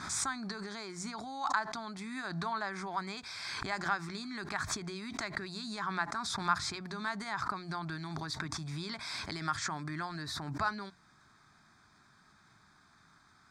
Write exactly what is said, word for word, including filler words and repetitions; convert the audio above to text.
cinq degrés zéro attendus dans la journée. Et à Gravelines, le quartier des Huttes accueillait hier matin son marché hebdomadaire, comme dans de nombreuses petites villes. Et les marchands ambulants ne sont pas non